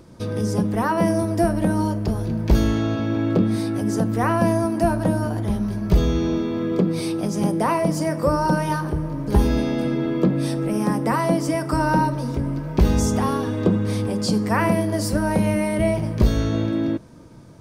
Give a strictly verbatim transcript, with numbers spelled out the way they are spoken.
За правилом доброго тону, як за правилом доброго ремонту, я згадаю, з якого я племені, пригадаю, з якого мій міста, я чекаю на своє.